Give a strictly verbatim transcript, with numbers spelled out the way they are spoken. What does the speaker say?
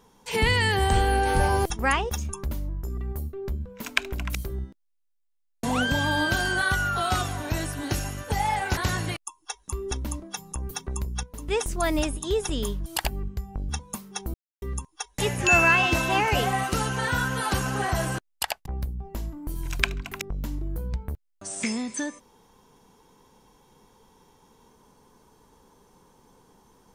Right? This one is easy. It's Mariah Carey. Santa.